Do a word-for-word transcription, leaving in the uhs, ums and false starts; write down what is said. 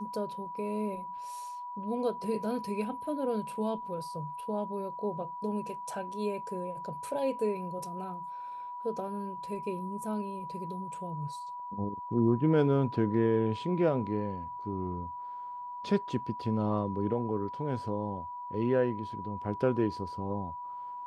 진짜 저게 뭔가 되게, 나는 되게 한편으로는 좋아 보였어. 좋아 보였고, 막 너무 이렇게 자기의 그 약간 프라이드인 거잖아. 그래서 나는 되게 인상이 되게 너무 좋아 보였어. 어, 그 요즘에는 되게 신기한 게, 그, 챗 지피티나 뭐 이런 거를 통해서 에이아이 기술이 너무 발달돼 있어서